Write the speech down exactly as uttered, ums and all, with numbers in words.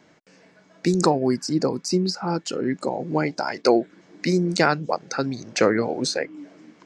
邊個會知道尖沙咀港威大道邊間雲吞麵最好食